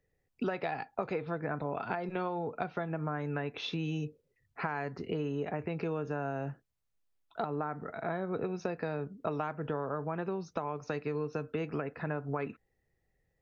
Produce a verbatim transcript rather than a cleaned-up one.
like, uh, okay, for example, I know a friend of mine, like she had a, I think it was a a lab, uh, it was like a, a Labrador or one of those dogs, like it was a big, like kind of white